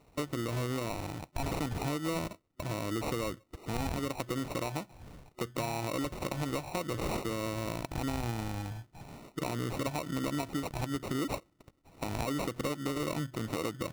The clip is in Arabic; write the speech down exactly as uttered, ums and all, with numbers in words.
اللي هي احسن حاجة آه للسجاير. انا حاجة راح تاني الصراحة، كنت هقولك الصراحة نجحها، بس آه انا يعني الصراحة مجمع فلوس حبة فلوس، عايز اتراك ده انت نسألك ده